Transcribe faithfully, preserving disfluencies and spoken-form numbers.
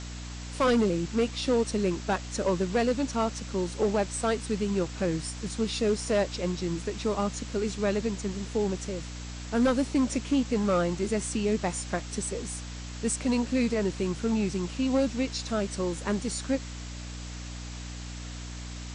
Finally, make sure to link back to all the relevant articles or websites within your post. This will show search engines that your article is relevant and informative. Another thing to keep in mind is S E O best practices. This can include anything from using keyword-rich titles and descriptions